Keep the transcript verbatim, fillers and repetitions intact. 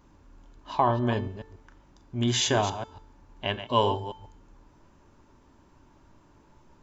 Harmon, Misha, and Earl.